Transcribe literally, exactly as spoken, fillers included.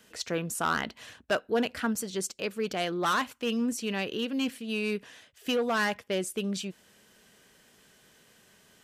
extreme side. But when it comes to just everyday life things, you know, even if you feel like there's things you